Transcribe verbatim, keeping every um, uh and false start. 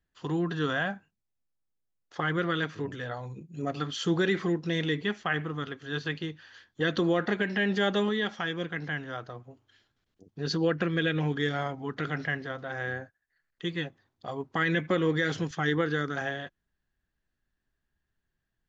Fruit जो है fibre वाले फ्रूट ले रहा हूँ, मतलब शुगरी फ्रूट नहीं लेके फाइबर वाले fruit, जैसे कि या तो वाटर कंटेंट ज्यादा हो या फाइबर कंटेंट ज्यादा हो। जैसे वाटरमेलन हो गया, वाटर कंटेंट ज्यादा है। ठीक है। अब पाइनएप्पल हो गया, उसमें फाइबर ज्यादा है।